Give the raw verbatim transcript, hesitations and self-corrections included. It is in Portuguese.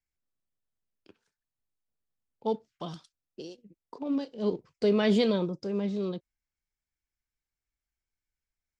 Opa! E como é- eu tô imaginando, tô imaginando.